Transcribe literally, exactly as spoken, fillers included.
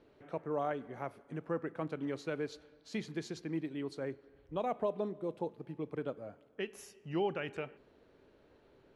copyright, you have inappropriate content in your service, cease and desist immediately, you'll say, not our problem, go talk to the people who put it up there. It's your data.